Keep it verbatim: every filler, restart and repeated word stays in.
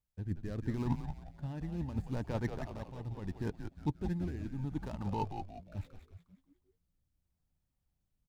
വിദ്യാർത്ഥികളും കാര്യങ്ങൾ മനസ്സിലാക്കാതെ കാണാപ്പാഠം പഠിച്ച് ഉത്തരങ്ങൾ എഴുതുന്നത് കാണുമ്പോ